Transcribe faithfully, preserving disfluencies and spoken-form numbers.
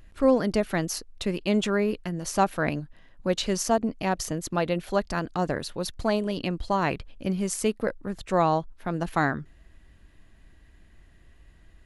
cruel indifference to the injury and the suffering which his sudden absence might inflict on others was plainly implied in his secret withdrawal from the farm.